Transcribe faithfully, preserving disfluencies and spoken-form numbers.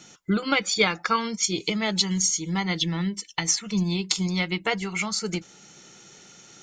L'Umatilla County Emergency Management a souligné qu'il n'y avait pas d'urgence au départ.